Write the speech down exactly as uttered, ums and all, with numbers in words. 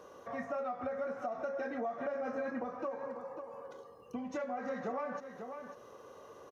पाकिस्तान आपल्याकडे सातत्याने वाकड्या नजरेने बघतो. तुमचे माझे जवान जवान